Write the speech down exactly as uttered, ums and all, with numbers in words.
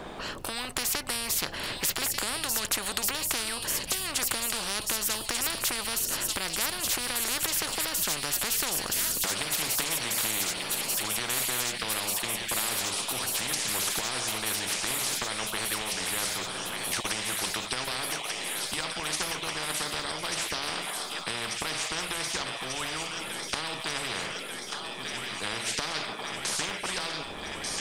com antecedência, explicando o motivo do bloqueio e indicando rotas alternativas para garantir a livre circulação das pessoas. A gente entende que o direito eleitoral tem prazos curtíssimos, quase inexistentes, para não perder um objeto jurídico tutelado, e a Polícia Rodoviária Federal vai estar é, prestando esse apoio ao T R E. É, está sempre a